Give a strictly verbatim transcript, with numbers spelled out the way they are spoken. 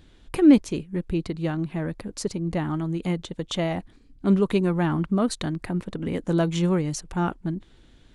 "Committee," repeated young Herricote, sitting down on the edge of a chair and looking around most uncomfortably at the luxurious apartment.